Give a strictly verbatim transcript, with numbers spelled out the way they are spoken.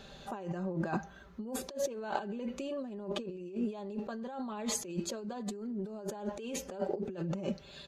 फायदा होगा। मुफ्त सेवा अगले तीन महीनों के लिए यानी पंद्रह मार्च से चौदह जून दो हज़ार तेईस तक उपलब्ध है।